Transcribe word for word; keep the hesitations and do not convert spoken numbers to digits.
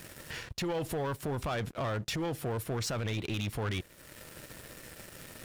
two oh four, four five or two oh four, four seven eight, eight oh four oh.